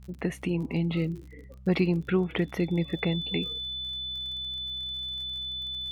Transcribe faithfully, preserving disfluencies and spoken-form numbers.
the steam engine, but he improved it significantly.